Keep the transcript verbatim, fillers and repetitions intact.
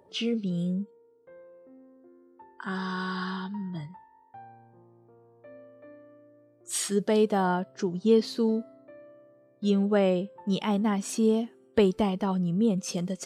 之名，阿们。慈悲的主耶稣，因为你爱那些被带到你面前的